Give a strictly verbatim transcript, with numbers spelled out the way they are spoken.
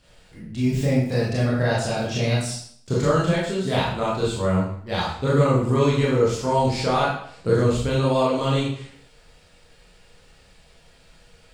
Do you think that Democrats have a chance to turn Texas? Yeah. Not this round. Yeah. They're going to really give it a strong shot. They're going to spend a lot of money.